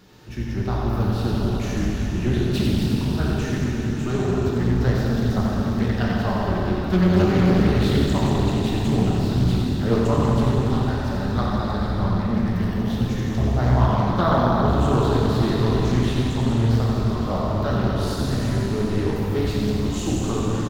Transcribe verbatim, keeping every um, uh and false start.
去绝大部分是从区，也就是禁止公开的区域，所以我们这边在设计上可以按照规定，这边可以有一些创作机器做的事情，还有专门进入卡带，才能让大家看到里面的电视去空白画面。当然，我们所有摄影师也都会去新创那边上课，但有室内学科，也有飞行什么术科。